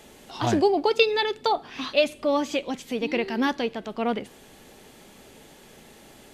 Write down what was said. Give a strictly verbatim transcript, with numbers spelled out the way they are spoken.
はい、午後ごじになると、えー、少し落ち着いてくるかなといったところです。